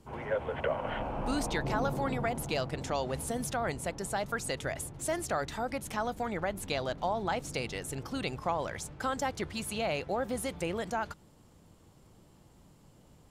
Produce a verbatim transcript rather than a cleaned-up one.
We have liftoff. Boost your California red scale control with Senstar insecticide for citrus. Senstar targets California red scale at all life stages, including crawlers. Contact your P C A or visit Valent dot com.